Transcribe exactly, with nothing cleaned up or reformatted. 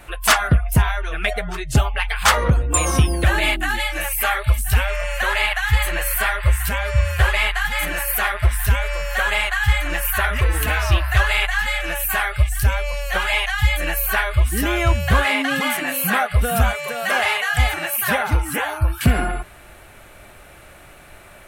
I'm a turtle, turtle. Now make that booty jump like a hurdle. When she throw that in a circle, circle. Throw that in a circle, circle. Throw that in a circle, circle. Throw that in a circle. When she throw that in a circle, circle. Throw that in a circle, circle. Lil Bunny, in a circle, circle. Throw that in a circle, circle.